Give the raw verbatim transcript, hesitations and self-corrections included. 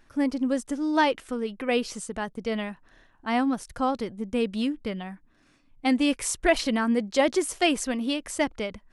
Clinton was delightfully gracious about the dinner. I almost called it the debut dinner. And the expression on the judge's face when he accepted.